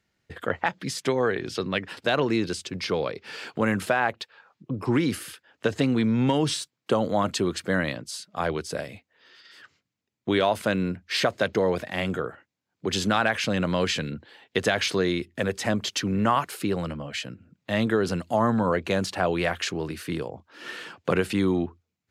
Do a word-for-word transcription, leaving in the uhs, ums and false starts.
or happy stories, and like that'll lead us to joy. When in fact, grief, the thing we most don't want to experience, I would say, we often shut that door with anger, which is not actually an emotion. It's actually an attempt to not feel an emotion. Anger is an armor against how we actually feel. But if you